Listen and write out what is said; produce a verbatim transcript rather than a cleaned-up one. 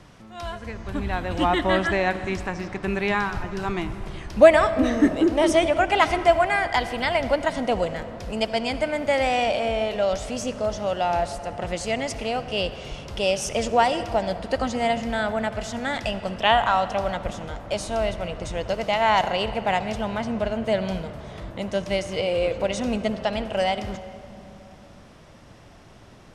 Pues mira, de guapos, de artistas, es que tendría... Ayúdame. Bueno, no sé, yo creo que la gente buena al final encuentra gente buena. Independientemente de eh, los físicos o las profesiones, creo que, que es, es guay cuando tú te consideras una buena persona encontrar a otra buena persona. Eso es bonito y sobre todo que te haga reír, que para mí es lo más importante del mundo. Entonces, eh, por eso me intento también rodear y buscar.